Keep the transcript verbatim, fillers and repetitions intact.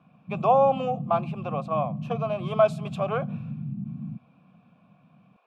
너무 많이 힘들어서 최근에는 이 말씀이 저를